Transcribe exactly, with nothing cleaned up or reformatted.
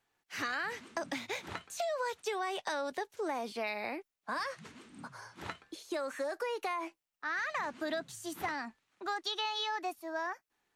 Huh? Oh, to what do I owe the pleasure? あ? 有何贵干? あら、プロ騎士さん。ごきげんようですわ。